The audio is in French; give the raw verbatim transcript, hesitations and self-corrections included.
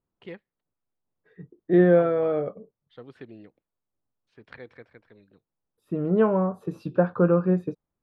Ok. Et Ah ouais. euh, J'avoue, c'est mignon. C'est très, très, très, très mignon. c'est mignon, hein, c'est super coloré, c'est